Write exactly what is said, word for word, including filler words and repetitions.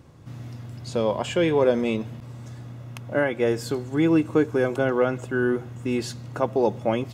So I'll show you what I mean. Alright guys, so really quickly I'm going to run through these couple of points.